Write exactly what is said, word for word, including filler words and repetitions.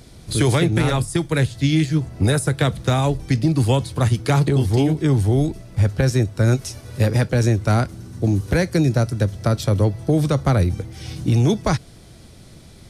O senhor vai empenhar o seu prestígio nessa capital, pedindo votos para Ricardo eu Coutinho? Vou, eu vou representante, é, representar como pré-candidato a deputado estadual o povo da Paraíba. E no partido